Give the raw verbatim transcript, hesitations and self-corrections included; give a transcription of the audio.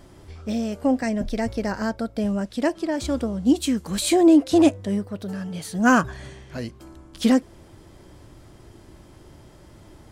えー、今回のキラキラアート展はキラキラ書道にじゅうごしゅうねん記念ということなんですが、はい、キラ